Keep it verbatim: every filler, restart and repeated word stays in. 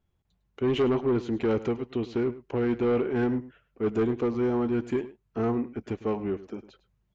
به این شناخت برسیم که اهداف توسعه پایدار ام باید در این فضای عملیاتی امن اتفاق بیفتد.